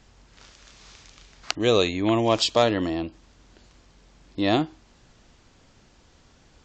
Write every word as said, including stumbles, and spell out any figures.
Really, you want to watch Spider-Man? Yeah?